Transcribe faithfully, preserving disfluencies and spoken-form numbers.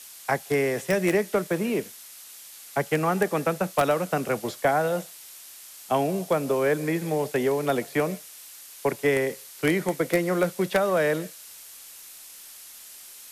a que sea directo al pedir, a que no ande con tantas palabras tan rebuscadas, aun cuando él mismo se lleva una lección, porque su hijo pequeño lo ha escuchado a él